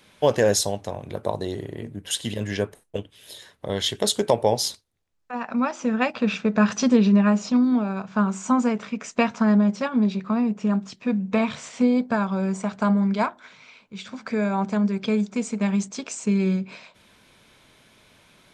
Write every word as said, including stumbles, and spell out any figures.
intéressante hein, de la part des, de tout ce qui vient du Japon. Euh, je sais pas ce que t'en penses. Bah, moi, c'est vrai que je fais partie des générations, euh, enfin, sans être experte en la matière, mais j'ai quand même été un petit peu bercée par euh, certains mangas. Et je trouve que en termes de qualité scénaristique, c'est